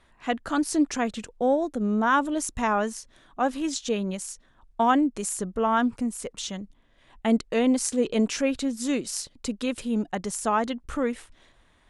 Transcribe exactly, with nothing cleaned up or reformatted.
had concentrated all the marvellous powers of his genius on this sublime conception, and earnestly entreated Zeus to give him a decided proof